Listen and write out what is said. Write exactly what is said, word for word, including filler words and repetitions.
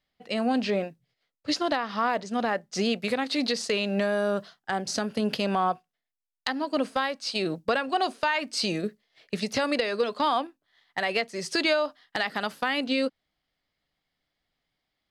And wondering, but it's not that hard. It's not that deep. You can actually just say, no, um, something came up. I'm not going to fight you, but I'm going to fight you if you tell me that you're going to come and I get to the studio and I cannot find you.